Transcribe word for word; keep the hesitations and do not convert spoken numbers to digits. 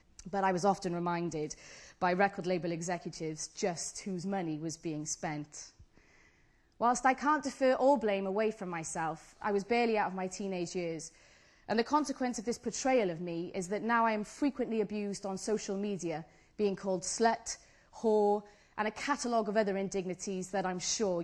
But I was often reminded by record label executives just whose money was being spent. Whilst I can't defer all blame away from myself, I was barely out of my teenage years, and the consequence of this portrayal of me is that now I am frequently abused on social media, being called slut, whore, and a catalogue of other indignities that I'm sure